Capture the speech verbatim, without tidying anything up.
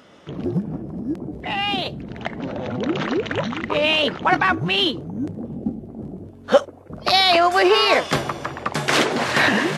Hey! Hey, what about me? Hey, over here!